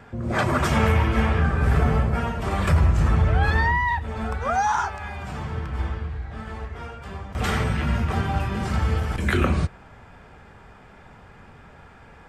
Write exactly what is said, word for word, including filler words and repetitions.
Gelungen.